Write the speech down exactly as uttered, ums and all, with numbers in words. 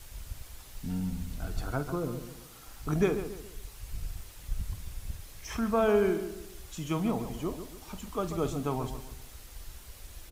음, 아, 잘할 거예요. 근데 출발 지점이 어디죠? 파주까지 가신다고 하셨죠?